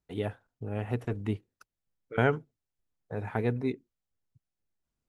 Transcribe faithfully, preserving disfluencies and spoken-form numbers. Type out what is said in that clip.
يا الحتت دي، فاهم؟ الحاجات دي.